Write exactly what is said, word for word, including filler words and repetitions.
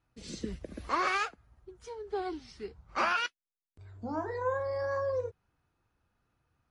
Дальше. Идем дальше.